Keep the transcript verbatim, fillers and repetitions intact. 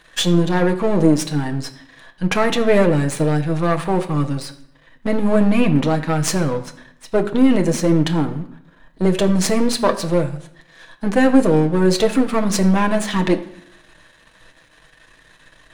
that I recall these times, and try to realize the life of our forefathers, men who were named like ourselves, spoke nearly the same tongue, lived on the same spots of earth, and therewithal were as different from us in manners, habit,